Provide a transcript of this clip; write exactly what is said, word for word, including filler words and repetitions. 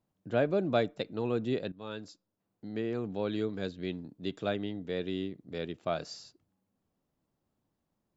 Driven by technology advance, mail volume has been declining very, very fast.